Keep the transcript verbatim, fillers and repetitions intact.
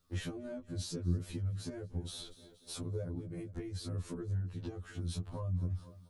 We shall now consider a few examples, so that we may base our further deductions upon them.